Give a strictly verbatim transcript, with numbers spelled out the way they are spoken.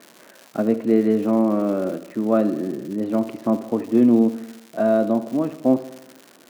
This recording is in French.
avec les, les gens, euh, tu vois, les gens qui sont proches de nous. Euh, donc moi, je pense